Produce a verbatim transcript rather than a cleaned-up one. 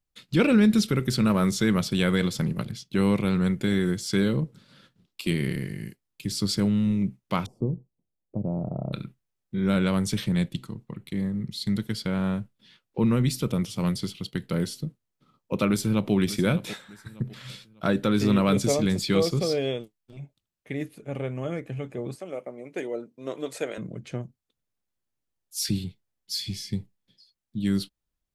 Yo realmente espero que sea un avance más allá de los animales. Yo realmente deseo que, que esto sea un paso para la- el avance genético, porque siento que sea, o no he visto tantos avances respecto a esto, o tal vez es la publicidad. Hay tal vez son Sí, los avances avances, todo eso silenciosos. del Crit R nueve, que es lo que usan la herramienta, igual no, no se ven mucho. Sí, sí, sí.